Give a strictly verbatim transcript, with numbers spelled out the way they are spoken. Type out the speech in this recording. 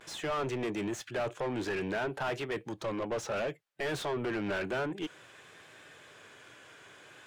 Şu an dinlediğiniz platform üzerinden takip et butonuna basarak en son bölümlerden